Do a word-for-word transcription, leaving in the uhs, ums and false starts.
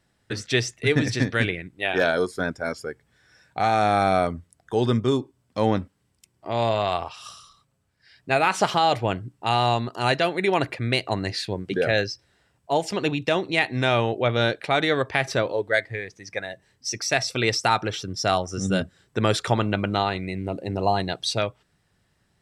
It was just, it was just brilliant. Yeah. Yeah, it was fantastic. Uh, Golden Boot, Owen. Oh, now that's a hard one. Um, and I don't really want to commit on this one because yeah. ultimately we don't yet know whether Claudio Repetto or Greg Hurst is going to successfully establish themselves as mm-hmm. the, the most common number nine in the in the lineup. So